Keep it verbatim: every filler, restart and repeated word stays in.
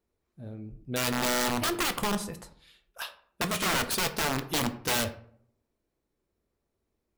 Men... Är inte det konstigt? Jag förstår också att de inte